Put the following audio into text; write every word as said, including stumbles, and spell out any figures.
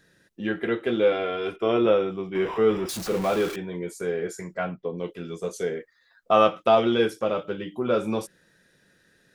Yo creo que la, todos la- los videojuegos de Super Mario tienen ese, ese encanto, ¿no? Que los hace adaptables para películas. No